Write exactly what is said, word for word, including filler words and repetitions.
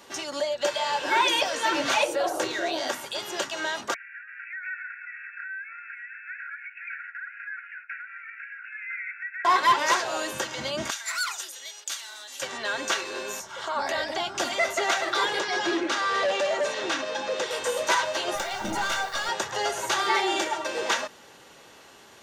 To live it up. I'm so, so serious. It's making my brain. Sleeping in hitting on dudes. Hard. Got that glitter under my eyes. Stockings ripped all up the side.